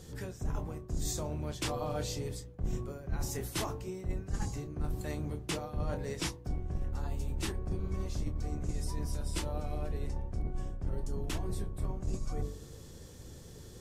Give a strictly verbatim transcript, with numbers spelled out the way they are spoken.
Cause I went through so much hardships, but I said fuck it and I did my thing regardless. I ain't tripping, man, she been here since I started. Heard the ones who told me quit.